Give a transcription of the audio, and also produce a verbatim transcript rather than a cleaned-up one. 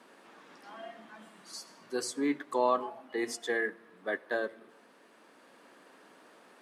The sweet corn tasted better.